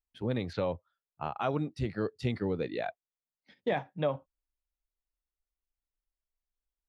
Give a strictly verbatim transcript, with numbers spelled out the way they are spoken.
winning. So uh, I wouldn't tinker tinker with it yet. Yeah, no.